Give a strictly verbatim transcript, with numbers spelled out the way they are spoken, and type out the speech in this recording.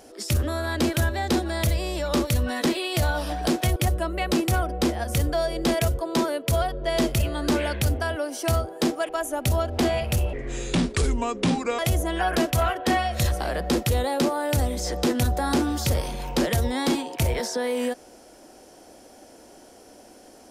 Eso no da ni rabia, yo me río, yo me río. Antes ya cambié mi norte, haciendo dinero como deporte. Y no nos la cuenta los shows, por pasaporte. Estoy madura, dicen los reportes. Ahora tú quieres volver, sé que no tan sé. Espérame ahí, que yo soy yo.